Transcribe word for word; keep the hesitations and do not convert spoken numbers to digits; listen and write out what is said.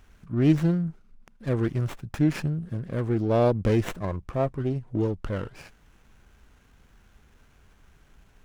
reason, every institution, and every law based on property will perish.